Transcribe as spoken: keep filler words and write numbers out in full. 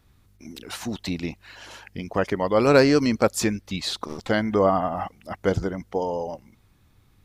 futili in qualche modo. Allora io mi impazientisco, tendo a, a perdere un po',